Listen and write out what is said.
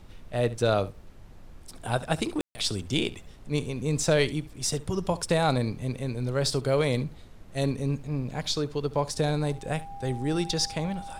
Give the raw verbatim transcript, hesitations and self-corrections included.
And uh, I, I think we actually did. And, and, and so he, he said, put the box down and, and, and the rest will go in. And, and, and actually put the box down, and they they really just came in. I thought,